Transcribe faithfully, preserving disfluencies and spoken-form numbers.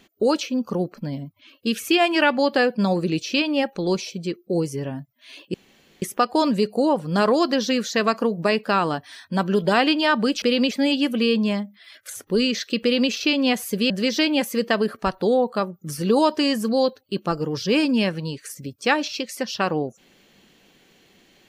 очень крупные, и все они работают на увеличение площади озера. Испокон веков народы, жившие вокруг Байкала, наблюдали необычные перемещенные явления, вспышки, перемещения света, движения световых потоков, взлеты из вод и погружение в них светящихся шаров.